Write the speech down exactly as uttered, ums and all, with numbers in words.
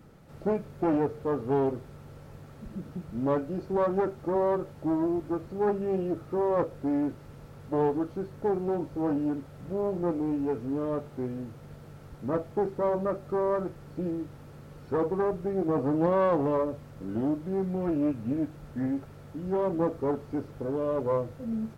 купає позор. Надіслав я картку до своєї хати, поруч із корлом своїм був на неї я знятий. Написав на картці, щоб родина знала, любі мої дітки, я на картці справа.